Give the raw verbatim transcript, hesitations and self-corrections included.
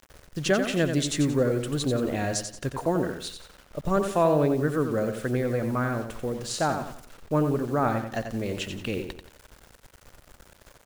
The junction of these two roads was known as the Corners. Upon following River Road for nearly a mile toward the south, one would arrive at the mansion gate.